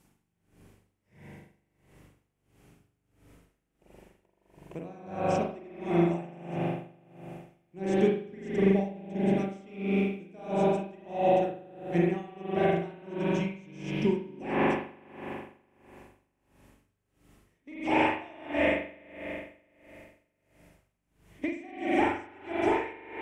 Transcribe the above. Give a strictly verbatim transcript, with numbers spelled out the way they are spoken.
But I have something in my life. And I stood and preached to multitudes, and I've seen the thousands at the altar, and now I look back and I know that Jesus stood back. He can't over me. He said, you have to pray.